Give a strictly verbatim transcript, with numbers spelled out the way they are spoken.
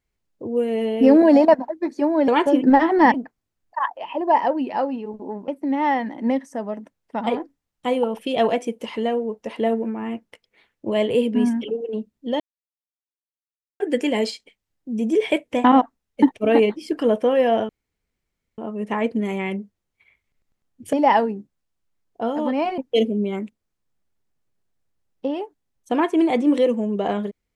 يوم و وليلة، بحب في يوم وليلة سمعتي مهما حاجة؟ حلوة قوي قوي، وبحس انها نغصة برضه، أي- فاهمة. ايوه، وفي اوقات بتحلو وبتحلو معاك، وقال ايه مم. بيسألوني، لا ده دي العشق، دي دي الحتة اه، الطرية دي شوكولاتاية بتاعتنا يعني. جميلة قوي. اه، أغنية غيرهم يعني. ايه؟ سمعتي مين قديم غيرهم بقى؟